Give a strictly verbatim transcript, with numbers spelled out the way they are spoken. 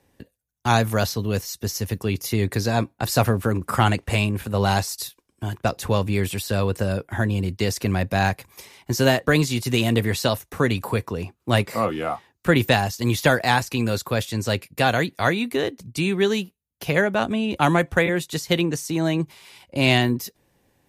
I've wrestled with specifically too, because I've suffered from chronic pain for the last uh, about twelve years or so with a herniated disc in my back. And so that brings you to the end of yourself pretty quickly. Like, oh yeah, pretty fast. And you start asking those questions like, God, are, are you good? Do you really care about me? Are my prayers just hitting the ceiling? And